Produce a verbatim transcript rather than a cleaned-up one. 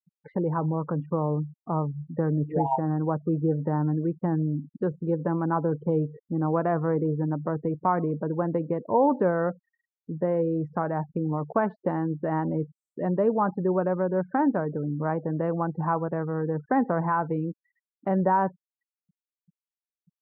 actually have more control of their nutrition and what we give them, and we can just give them another cake, you know, whatever it is in a birthday party. But when they get older, they start asking more questions, and it's and they want to do whatever their friends are doing, right? And they want to have whatever their friends are having, and that's